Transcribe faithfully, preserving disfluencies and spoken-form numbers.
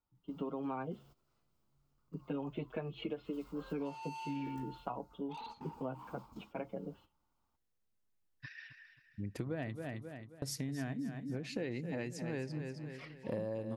que duram mais. Então, acredito que a mentira seja que você gosta de saltos e pular de paraquedas. Muito bem, muito bem, bem. Assim, né? Gostei, é isso mesmo. mesmo. É, no